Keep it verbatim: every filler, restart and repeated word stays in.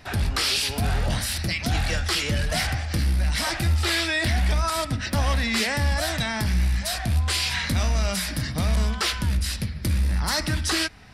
And you can feel it. I can feel it come on the air tonight. Oh, uh, oh. I can tell.